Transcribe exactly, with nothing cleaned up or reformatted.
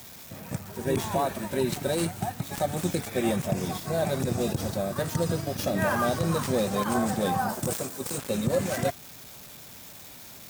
treizeci și patru treizeci și trei și s-a văzut experiența lui. Noi avem nevoie de așa, avem și noi de boxan, dar mai avem nevoie de unul doi. Că sunt puțin seniori,